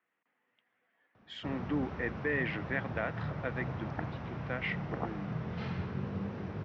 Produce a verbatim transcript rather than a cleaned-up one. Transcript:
Son dos est beige verdâtre avec de petites taches brunes.